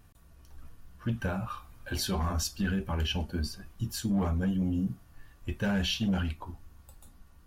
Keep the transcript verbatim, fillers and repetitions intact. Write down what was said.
Plus tard, elle sera inspirée par les chanteuses Itsuwa Mayumi et Takashi Mariko.